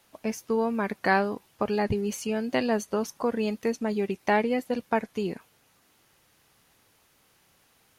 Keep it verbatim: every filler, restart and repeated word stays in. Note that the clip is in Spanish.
Estuvo marcado por la división de las dos corrientes mayoritarias del partido.